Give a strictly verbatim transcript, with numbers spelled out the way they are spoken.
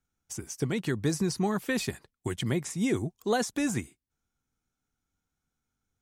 to make your business more efficient, which makes you less busy.